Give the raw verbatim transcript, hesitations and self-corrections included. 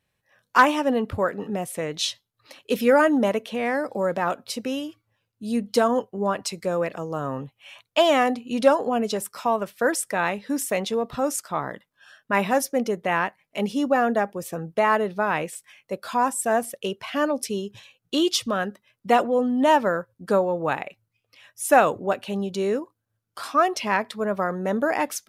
I have an important message. If you're on Medicare or about to be, you don't want to go it alone. And you don't want to just call the first guy who sends you a postcard. My husband did that, and he wound up with some bad advice that costs us a penalty each month that will never go away. So what can you do? Contact one of our member experts